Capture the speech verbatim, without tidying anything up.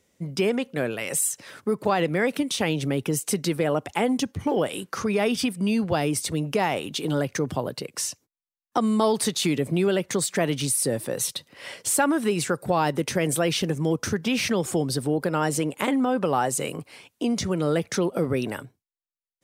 Demic, no less, required American changemakers to develop and deploy creative new ways to engage in electoral politics. A multitude of new electoral strategies surfaced. Some of these required the translation of more traditional forms of organising and mobilising into an electoral arena.